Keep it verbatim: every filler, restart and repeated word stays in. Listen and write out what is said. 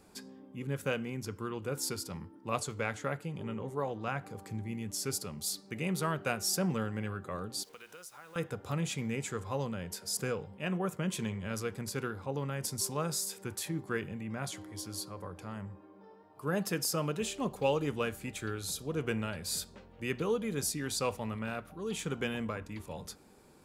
even if that means a brutal death system, lots of backtracking, and an overall lack of convenient systems. The games aren't that similar in many regards, but it does highlight the punishing nature of Hollow Knight still, and worth mentioning as I consider Hollow Knight and Celeste the two great indie masterpieces of our time. Granted, some additional quality of life features would have been nice. The ability to see yourself on the map really should have been in by default.